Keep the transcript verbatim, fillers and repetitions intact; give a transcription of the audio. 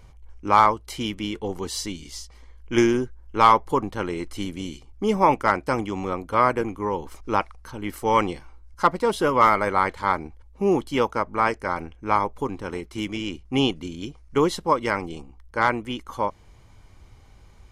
Lao ที วี Overseas หรือลาวพ้นทะเล ที วี มีห้องการตั้งอยู่เมือง Garden Grove รัฐแคลิฟอร์เนียข้าพเจ้าเชื่อว่าหลายๆท่านฮู้เกี่ยวกับรายการลาวพ้นทะเล ที วี นี่ดีโดยเฉพาะอย่างยิ่งการวิเคราะห์